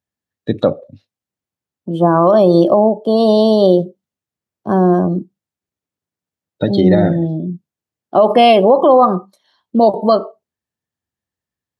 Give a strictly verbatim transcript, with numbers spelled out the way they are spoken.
Tiếp tục. Rồi, ok. Ờ. Tới chị đó. Ừm. Ok, Quốc luôn. Một vật